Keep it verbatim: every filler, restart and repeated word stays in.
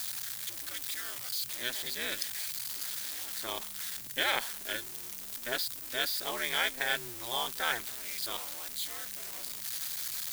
Took care of us. Yes, he did. So, yeah, uh, best best outing I've had in a long time. So.